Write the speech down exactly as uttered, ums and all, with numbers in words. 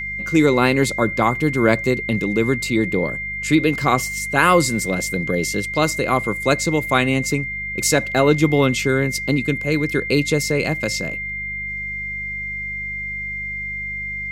Clear aligners are doctor-directed and delivered to your door. Treatment costs thousands less than braces, plus they offer flexible financing, accept eligible insurance, and you can pay with your H S A F S A.